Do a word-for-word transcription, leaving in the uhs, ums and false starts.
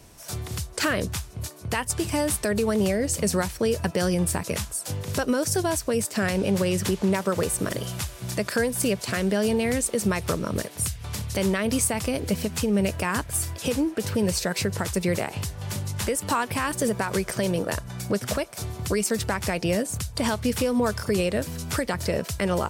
Time. That's because thirty-one years is roughly a billion seconds. But most of us waste time in ways we'd never waste money. The currency of time billionaires is micro-moments, the ninety-second to fifteen-minute gaps hidden between the structured parts of your day. This podcast is about reclaiming them with quick, research-backed ideas to help you feel more creative, productive, and alive.